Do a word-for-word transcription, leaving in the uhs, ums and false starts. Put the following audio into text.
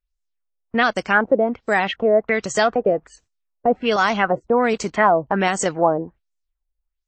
Not the confident, brash character to sell tickets. I feel I have a story to tell, a massive one.